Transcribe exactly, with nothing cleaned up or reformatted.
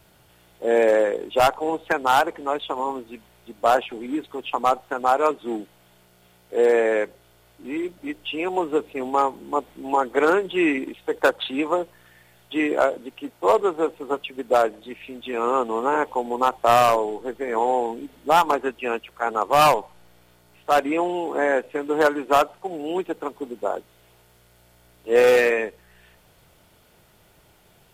é, já com um cenário que nós chamamos de, de baixo risco, o chamado cenário azul. É, e, e tínhamos assim, uma, uma, uma grande expectativa de, de que todas essas atividades de fim de ano, né, como o Natal, o Réveillon, e lá mais adiante o Carnaval, estariam é, sendo realizados com muita tranquilidade. É,